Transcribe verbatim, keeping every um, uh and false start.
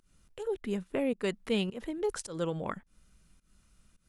It would be a very good thing if I mixed a little more.